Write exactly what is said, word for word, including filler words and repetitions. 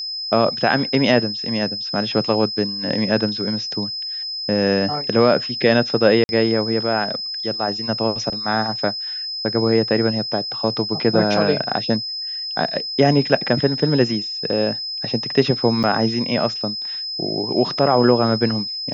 اه بتاع ايمي إيمي ادمز ايمي ادمز معلش بتلخبط بين ايمي ادمز وايما ستون. آه اللي هو في كائنات فضائية جاية، وهي بقى يلا عايزين نتواصل معاها. ف فجابوا هي تقريبا هي بتاعة تخاطب ما وكده، اتفرجتش عليه. عشان ع- يعني لا كان فيلم فيلم لذيذ، آه عشان تكتشف هم عايزين ايه اصلا، و- واخترعوا لغة ما بينهم.